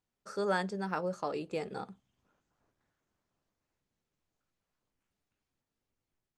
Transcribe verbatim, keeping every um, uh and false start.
荷兰真的还会好一点呢。